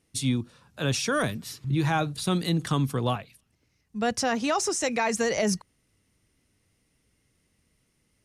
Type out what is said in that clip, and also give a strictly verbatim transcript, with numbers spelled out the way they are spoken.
you an assurance you have some income for life. But uh, he also said, guys, that as